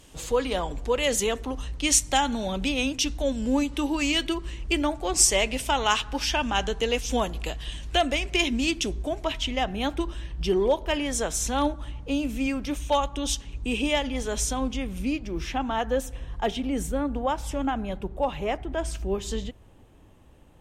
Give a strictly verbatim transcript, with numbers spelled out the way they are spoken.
Folião, por exemplo, que está num ambiente com muito ruído e não consegue falar por chamada telefônica. Também permite o compartilhamento de localização, envio de fotos e realização de videochamadas, agilizando o acionamento correto das forças de